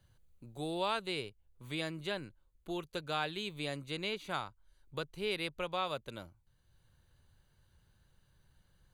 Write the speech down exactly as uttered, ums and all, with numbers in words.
गोवा दे व्यंजन पुर्तगाली व्यंजनें शा बथ्हेरे प्रभावत न।